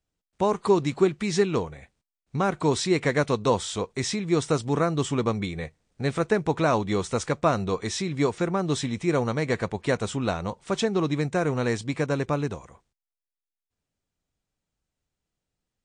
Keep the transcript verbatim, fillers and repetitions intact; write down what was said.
Porco di quel pisellone. Marco si è cagato addosso e Silvio sta sburrando sulle bambine. Nel frattempo Claudio sta scappando e Silvio, fermandosi, gli tira una mega capocchiata sull'ano, facendolo diventare una lesbica dalle palle d'oro.